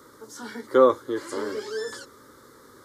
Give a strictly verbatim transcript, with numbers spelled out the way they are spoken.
I'm sorry. Cool, you're fine.